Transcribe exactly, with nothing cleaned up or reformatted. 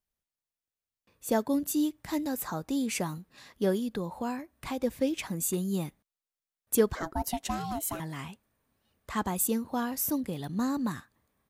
小公鸡看到草地上有一朵花开得非常鲜艳，就爬过去摘了下来。它把鲜花送给了妈妈，